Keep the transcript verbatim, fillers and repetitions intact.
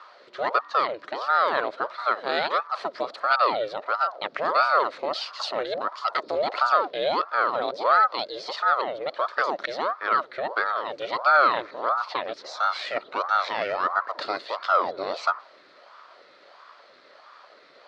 Tu adaptant, plaisir, offre préservé, support treize, la plupart en France sont libres à ton prison. Et on leur dit, ils essaient de mettre très en prison, alors que déjà, ça va être surtout le trafic de ça.